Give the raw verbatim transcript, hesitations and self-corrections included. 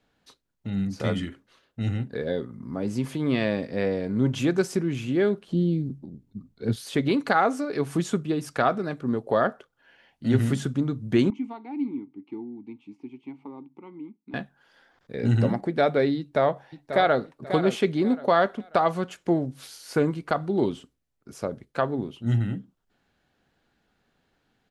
Hum, sabe? entendi. Uhum. É, mas enfim, é, é, no dia da cirurgia, o que eu cheguei em casa, eu fui subir a escada, né, pro meu quarto, e eu fui Uhum. subindo bem devagarinho, porque o dentista já tinha falado pra mim, né? É, toma Uhum. cuidado aí e tal. Cara, quando eu cheguei no quarto, tava, tipo, sangue cabuloso, sabe? Cabuloso. Uhum.